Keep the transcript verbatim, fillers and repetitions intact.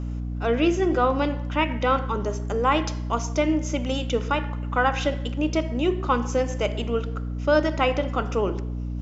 A recent government crackdown on the elite, ostensibly to fight corruption, ignited new concerns that it would further tighten control.